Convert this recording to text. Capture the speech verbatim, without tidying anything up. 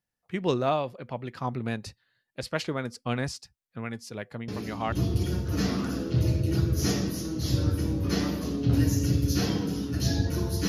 People love a public compliment, especially when it's earnest and when it's like coming from your heart.